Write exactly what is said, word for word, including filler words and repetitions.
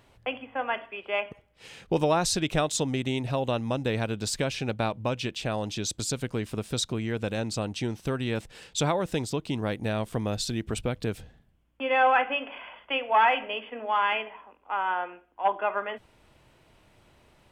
Thank you so much, B J. Well, the last City Council meeting held on Monday had a discussion about budget challenges specifically for the fiscal year that ends on June thirtieth. So how are things looking right now from a city perspective? You know, I think statewide, nationwide, um, all governments